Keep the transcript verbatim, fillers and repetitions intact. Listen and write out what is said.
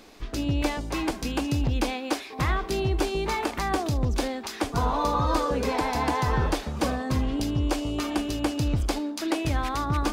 Happy B-Day, happy B-Day, Elsbeth. Oh yeah, feliz cumpleaños.